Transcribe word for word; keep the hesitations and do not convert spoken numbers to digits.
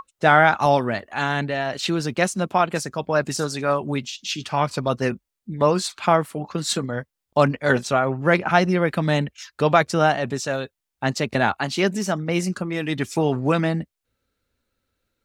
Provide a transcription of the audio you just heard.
Sarah Allred, and uh, she was a guest in the podcast a couple episodes ago, which she talked about the most powerful consumer on earth. So I re- highly recommend go back to that episode and check it out. And she has this amazing community full of women